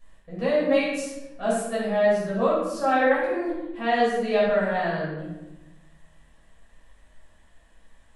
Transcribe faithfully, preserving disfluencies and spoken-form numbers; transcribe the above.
And then, mates, us that has the votes, I reckon, has the upper hand.